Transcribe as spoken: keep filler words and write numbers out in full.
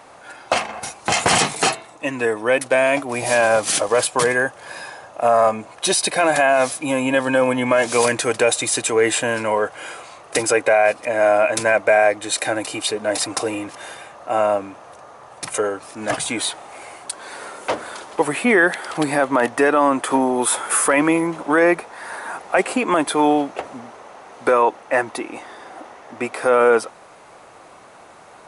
In the red bag we have a respirator, um, just to kind of have, you know, you never know when you might go into a dusty situation or things like that, uh, and that bag just kind of keeps it nice and clean um, for next use. Over here we have my Dead On Tools framing rig. I keep my tool belt empty because